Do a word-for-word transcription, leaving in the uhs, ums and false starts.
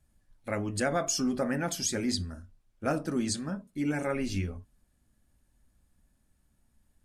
Rebutjava absolutament el socialisme, l'altruisme i la religió.